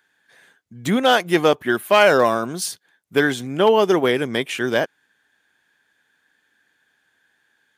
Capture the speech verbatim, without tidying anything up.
Do not give up your firearms. There's no other way to make sure that